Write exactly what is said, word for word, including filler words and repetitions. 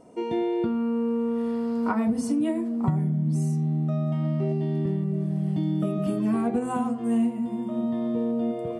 I was in your arms, thinking I belong there.